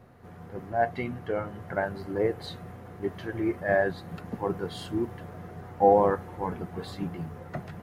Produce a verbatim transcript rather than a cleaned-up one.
The Latin term translates literally as "for the suit" or "for the proceeding".